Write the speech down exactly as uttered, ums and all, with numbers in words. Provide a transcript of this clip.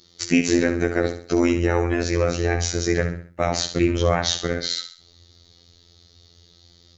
Els dits eren de cartó i llaunes i les llances eren pals prims o aspres.